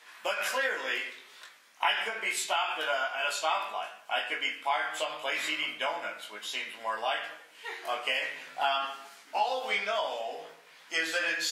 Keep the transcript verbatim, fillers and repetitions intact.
But clearly, I could be stopped at a, at a stoplight. I could be parked someplace eating donuts, which seems more likely. Okay? Um, all we know is that it's